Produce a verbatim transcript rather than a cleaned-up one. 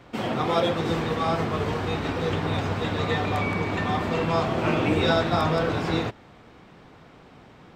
हमारे बुजुर्गवार मरहूम जितने दुनिया से चले गए, अल्लाह उनको माफ़ फरमा। या अल्लाह हमारे नसीब